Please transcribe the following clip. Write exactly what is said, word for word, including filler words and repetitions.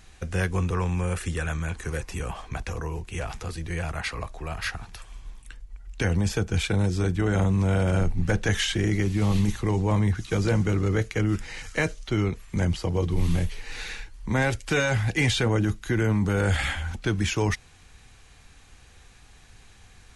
De gondolom figyelemmel követi a meteorológiát, az időjárás alakulását. Természetesen ez egy olyan betegség, egy olyan mikróba, ami hogyha az emberbe bekerül, ettől nem szabadul meg. Mert én sem vagyok különben többi sors